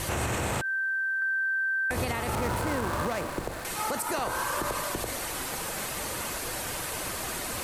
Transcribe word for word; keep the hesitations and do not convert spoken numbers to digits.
Get out of here too. Right. Let's go.